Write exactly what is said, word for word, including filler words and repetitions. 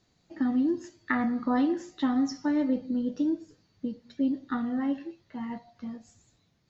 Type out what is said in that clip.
Comings and goings transfer with meetings between unlikely characters.